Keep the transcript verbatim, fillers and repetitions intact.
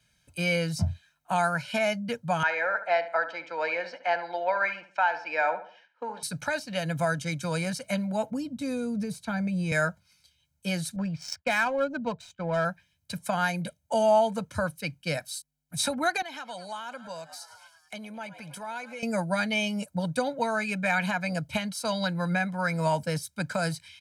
is our head buyer at R J Julia's, and Lori Fazio, who's the president of R J Julia's. And what we do this time of year is we scour the bookstore to find all the perfect gifts. So we're going to have a lot of books, and you might be driving or running. Well, don't worry about having a pencil and remembering all this, because